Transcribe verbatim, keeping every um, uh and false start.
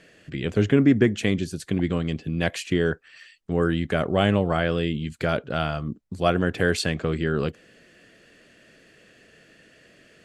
If there's going to be big changes, it's going to be going into next year, where you've got Ryan O'Reilly, you've got um, Vladimir Tarasenko here. Like,